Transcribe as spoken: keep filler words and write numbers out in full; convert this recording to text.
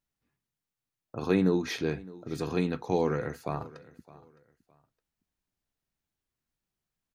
A dhaoine uaisle agus a dhaoine córa ar fad.